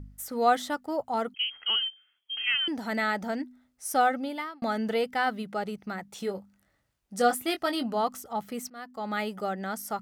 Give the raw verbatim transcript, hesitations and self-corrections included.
वर्षको अर्को धनाधन शर्मिला मन्द्रेका विपरीतमा थियो, जसले पनि बक्स अफिसमा कमाइ गर्न सकेन।